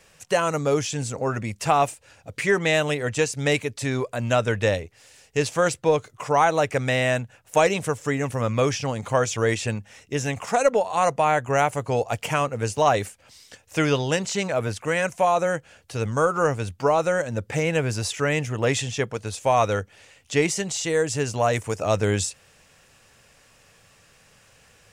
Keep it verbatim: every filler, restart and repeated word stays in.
down emotions in order to be tough, appear manly, or just make it to another day. His first book, Cry Like a Man, Fighting for Freedom from Emotional Incarceration, is an incredible autobiographical account of his life, through the lynching of his grandfather to the murder of his brother and the pain of his estranged relationship with his father. Jason shares his life with others.